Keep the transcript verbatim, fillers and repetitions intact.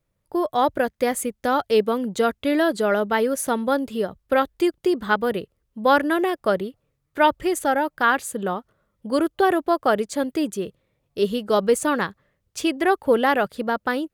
କୁ ଅପ୍ରତ୍ୟାଶିତ ଏବଂ ଜଟିଳ ଜଳବାୟୁ ସମ୍ବନ୍ଧୀୟ ପ୍ରତ୍ୟୁକ୍ତି ଭାବରେ ବର୍ଣ୍ଣନା କରି ପ୍ରଫେସର କାର୍ସ୍‌ଲ ଗୁରୁତ୍ୱାରୋପ କରିଛନ୍ତି ଯେ ଏହି ଗବେଷଣା ଛିଦ୍ର ଖୋଲା ରଖିବା ପାଇଁ